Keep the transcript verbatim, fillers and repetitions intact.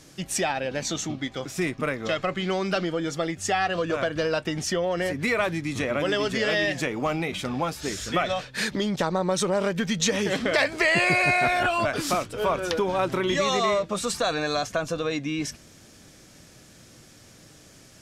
smaliziare adesso subito. Sì, prego. Cioè proprio in onda mi voglio smaliziare, voglio eh. perdere la tensione. Sì, di Radio D J, Radio Volevo D J, dire Radio D J, One Nation, One Station. Vai. Minchia, mamma, sono a Radio D J. È vero! Beh, forza, forza, tu altre libidini. Io posso stare nella stanza dove hai i dischi?